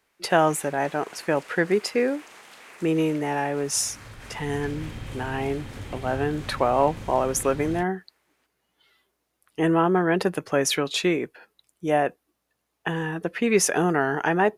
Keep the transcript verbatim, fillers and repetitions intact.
details that I don't feel privy to, meaning that I was ten, nine, eleven, twelve while I was living there. And Mama rented the place real cheap. Yet, uh, the previous owner, I might